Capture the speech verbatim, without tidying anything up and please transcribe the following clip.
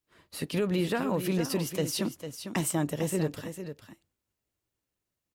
ce qui l'obligea, au fil des sollicitations, à s'y intéresser de près.